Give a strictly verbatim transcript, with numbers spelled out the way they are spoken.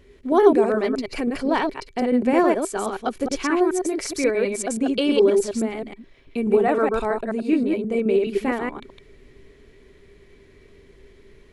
One government can collect and avail itself of the talents and experience of the ablest men, in whatever part of the Union they may be found.